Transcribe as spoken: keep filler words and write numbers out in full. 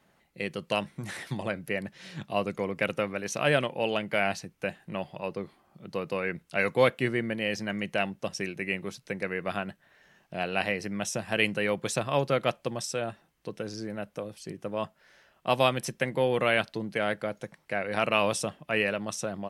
ei tota, molempien autokoulukertojen välissä ajanut ollenkaan, ja sitten no auto, toi, toi ajokoekin hyvin meni, ei siinä mitään, mutta siltikin kun sitten kävi vähän läheisimmässä rintajoupissa autoja katsomassa ja totesi siinä, että siitä vaan avaimet sitten kouraan ja tunti aikaa, että käy ihan rauhassa ajelemassa, ja mä